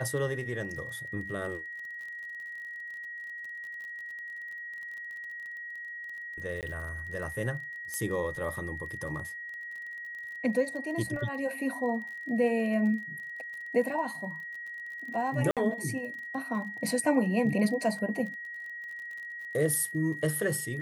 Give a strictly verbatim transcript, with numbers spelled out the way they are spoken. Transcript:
suelo dividir en dos, en plan de la, de la cena, sigo trabajando un poquito más. Entonces, ¿no tienes un horario fijo de, de trabajo? Va variando, no. Sí. Ajá, eso está muy bien, tienes mucha suerte. Es, es flexible.